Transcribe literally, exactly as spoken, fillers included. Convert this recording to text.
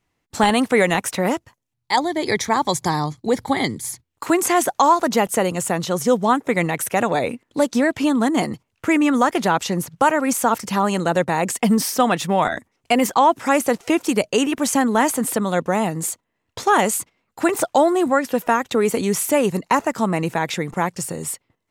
Planning for your next trip? Elevate your travel style with Quince. Quince has all the jet-setting essentials you'll want for your next getaway, like European linen, premium luggage options, buttery soft Italian leather bags, and so much more. And is all priced at fifty to eighty percent less than similar brands. Plus, Quince only works with factories that use safe and ethical manufacturing practices.